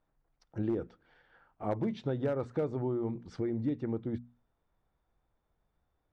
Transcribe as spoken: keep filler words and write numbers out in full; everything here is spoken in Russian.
лет. Обычно я рассказываю своим детям эту историю.